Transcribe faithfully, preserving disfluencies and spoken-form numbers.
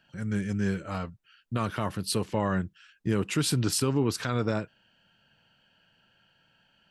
in the in the uh, non-conference so far, and you know Tristan da Silva was kind of that